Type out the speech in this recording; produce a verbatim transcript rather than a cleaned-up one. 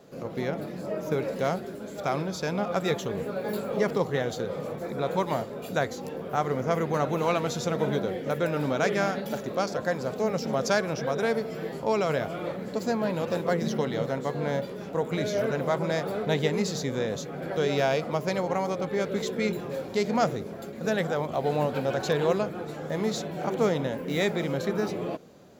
τα οποία θεωρητικά φτάνουν σε ένα αδιέξοδο. Γι' αυτό χρειάζεται την πλατφόρμα. Εντάξει, αύριο μεθαύριο μπορούν να μπουν όλα μέσα σε ένα κομπιούτερ. Να μπαίνουν νουμεράκια, τα χτυπάς, τα κάνεις αυτό, να σου ματσάρει, να σου παντρεύει, όλα ωραία. Το θέμα είναι όταν υπάρχει δυσκολία, όταν υπάρχουν προκλήσεις, όταν υπάρχουν να γεννήσεις ιδέες. Το έι άι μαθαίνει από πράγματα τα οποία του έχεις πει και έχει μάθει. Δεν έχετε από μόνο του να τα ξέρει όλα. Εμείς αυτό είναι. Οι έμπειροι μεσίτες